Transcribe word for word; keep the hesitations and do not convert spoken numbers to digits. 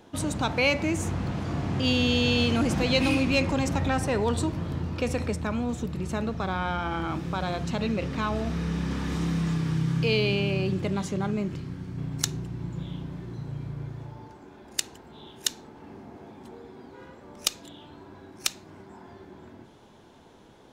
Sus tapetes, y nos está yendo muy bien con esta clase de bolso, que es el que estamos utilizando para, para echar el mercado eh, internacionalmente.